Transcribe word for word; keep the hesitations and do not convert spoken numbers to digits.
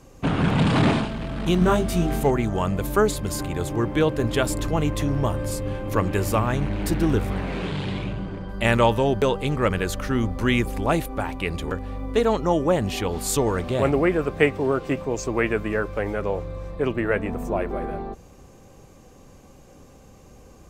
In nineteen forty-one, the first mosquitoes were built in just twenty-two months, from design to delivery. And although Bill Ingram and his crew breathed life back into her, they don't know when she'll soar again. When the weight of the paperwork equals the weight of the airplane, it'll, it'll be ready to fly by then.